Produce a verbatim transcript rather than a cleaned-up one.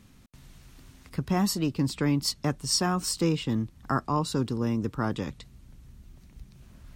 Capacity constraints at the South Station are also delaying the project.